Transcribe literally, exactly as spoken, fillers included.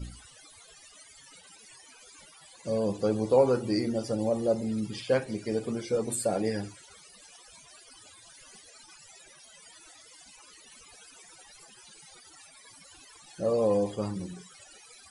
اه طيب، وتقعد قد ايه مثلا، ولا بال- بالشكل كده كل شويه ابص عليها؟ اه فاهمك.